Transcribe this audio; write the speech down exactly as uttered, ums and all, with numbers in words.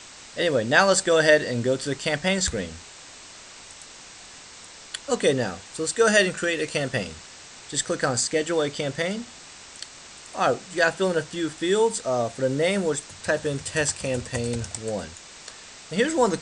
Anyway, now let's go ahead and go to the campaign screen. Okay, now, so let's go ahead and create a campaign. Just click on Schedule a Campaign. Alright, you gotta fill in a few fields. Uh, for the name, we'll type in Test Campaign one. And here's one of the